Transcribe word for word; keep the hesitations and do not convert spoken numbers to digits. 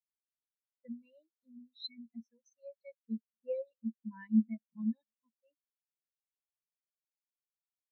The main emotion associated with theory of mind that honor topic